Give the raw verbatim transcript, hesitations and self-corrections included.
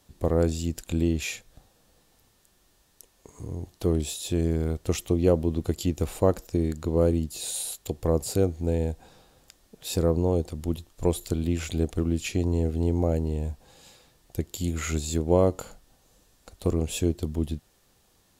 паразит, клещ. То есть то, что я буду какие-то факты говорить стопроцентные, все равно это будет просто лишь для привлечения внимания таких же зевак, которым все это будет